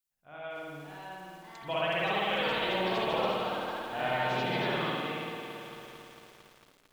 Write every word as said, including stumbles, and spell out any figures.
Bon, la question